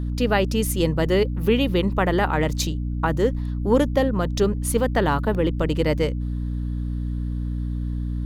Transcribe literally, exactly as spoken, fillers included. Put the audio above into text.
Conjunctivitis என்பது விழி வெண்படல அழற்சி, அது உறுத்தல் மற்றும் சிவத்தலாக வெளிப்படுகிறது.